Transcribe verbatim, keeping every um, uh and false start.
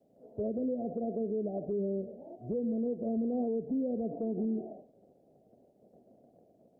पैदल यात्रा करके लाते हैं। जो मनोकामना होती है भक्तों की